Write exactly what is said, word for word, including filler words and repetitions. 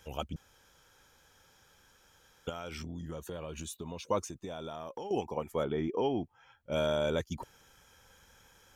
rapide. Où il va faire justement, je crois que c'était à la O, encore une fois, à la O, euh, là qui